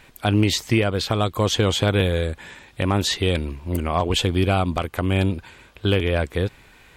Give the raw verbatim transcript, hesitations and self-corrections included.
amnistia bezalako zeo zer e, eman zien. Bueno, hauesek dira barkamen legeak, ez?